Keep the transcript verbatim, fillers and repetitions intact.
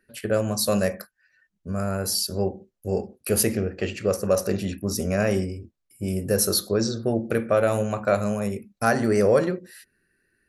tirar uma soneca. Mas vou, vou, que eu sei que, que a gente gosta bastante de cozinhar e, e dessas coisas, vou preparar um macarrão aí, alho e óleo,